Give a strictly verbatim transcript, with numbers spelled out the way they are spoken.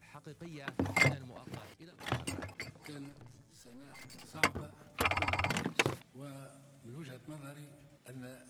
حقيقية من المؤقت إلى كان سنة صعبة، ومن وجهة نظري أن